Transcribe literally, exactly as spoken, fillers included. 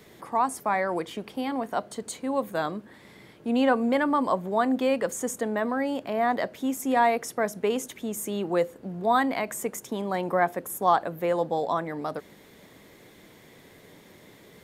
Crossfire, which you can with up to two of them. You need a minimum of one gig of system memory and a P C I Express based P C with one X sixteen lane graphics slot available on your motherboard.